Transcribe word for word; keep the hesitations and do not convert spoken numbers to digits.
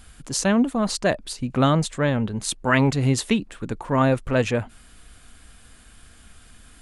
At the sound of our steps, he glanced round and sprang to his feet with a cry of pleasure.